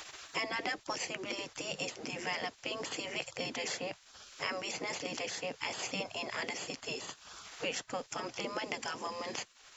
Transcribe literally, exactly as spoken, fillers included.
Another possibility is developing civic leadership and business leadership as seen in other cities, which could complement the government's